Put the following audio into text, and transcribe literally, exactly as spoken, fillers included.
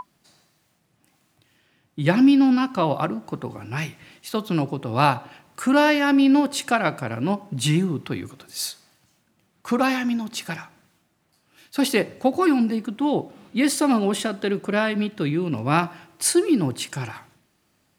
闇の中を歩くことがない。一つのことは暗闇の力からの自由ということです。暗闇の力。そしてここを読んでいくと、イエス様がおっしゃっている暗闇というのは罪の力、